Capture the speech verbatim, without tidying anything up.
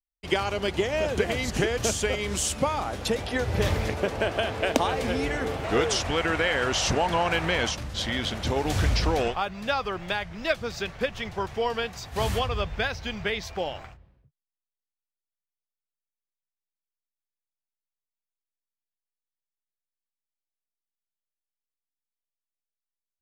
Got him again. Same pitch, same spot. Take your pick. High heater. Good splitter there. Swung on and missed. He is in total control. Another magnificent pitching performance from one of the best in baseball.